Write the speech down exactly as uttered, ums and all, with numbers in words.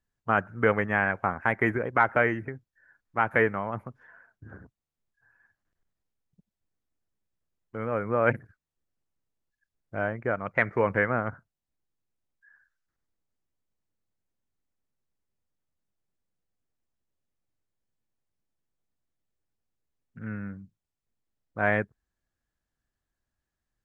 mà đường về nhà khoảng hai cây rưỡi ba cây chứ, ba cây nó đúng rồi đúng rồi. Đấy kiểu nó thèm thuồng thế mà. Ừ. Đấy.